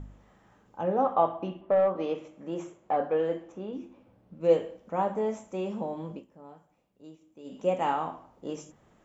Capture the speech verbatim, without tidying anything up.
A lot of people with disability will rather stay home because if they get out, it's